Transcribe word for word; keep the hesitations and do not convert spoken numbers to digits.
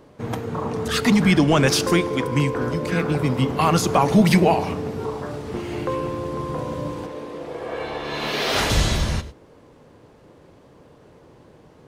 How can you be the one that's straight with me when you can't even be honest about who you are?